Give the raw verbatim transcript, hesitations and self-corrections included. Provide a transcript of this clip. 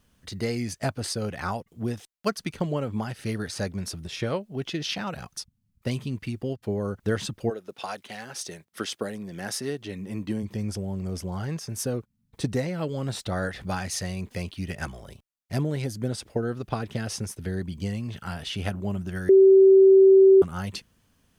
today's episode out with what's become one of my favorite segments of the show, which is shout-outs. Thanking people for their support of the podcast and for spreading the message and, and doing things along those lines. And so today I want to start by saying thank you to Emily. Emily has been a supporter of the podcast since the very beginning. Uh, she had one of the very on iTunes.